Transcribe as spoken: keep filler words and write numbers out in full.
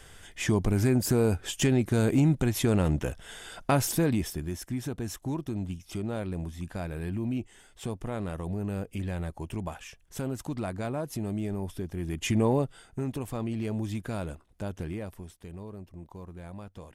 și o prezență scenică impresionantă. Astfel este descrisă pe scurt în dicționarele muzicale ale lumii soprana română Ileana Cotrubaș. S-a născut la Galați în o mie nouă sute treizeci și nouă într-o familie muzicală. Tatăl ei a fost tenor într-un cor de amatori.